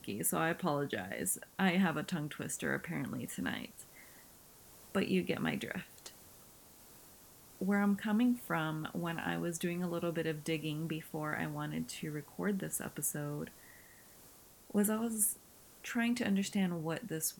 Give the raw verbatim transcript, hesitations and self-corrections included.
so I apologize. I have a tongue twister apparently tonight. But you get my drift. Where I'm coming from when I was doing a little bit of digging before I wanted to record this episode was I was trying to understand what this